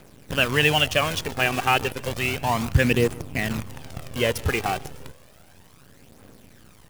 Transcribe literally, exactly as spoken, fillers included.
People that really want a challenge can play on the hard difficulty on primitive, and yeah, it's pretty hard.